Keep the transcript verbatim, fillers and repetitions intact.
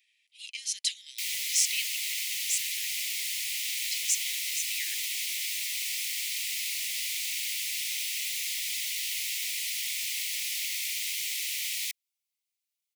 He is a tall, stately man, said Harry, but his end is near.